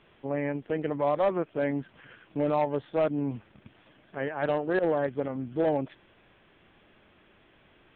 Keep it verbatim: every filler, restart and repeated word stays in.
land, thinking about other things, when all of a sudden I, I don't realize that I'm blowing